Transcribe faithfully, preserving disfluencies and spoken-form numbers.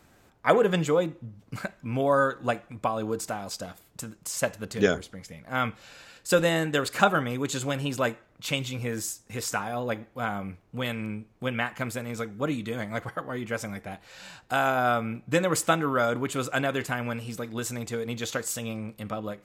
I would have enjoyed more like Bollywood style stuff to set to the tune yeah. of Bruce Springsteen. Um, so then there was Cover Me, which is when he's like changing his his style. Like um, when when Matt comes in, and he's like, "What are you doing? Like, why, why are you dressing like that?" Um, then there was Thunder Road, which was another time when he's like listening to it and he just starts singing in public.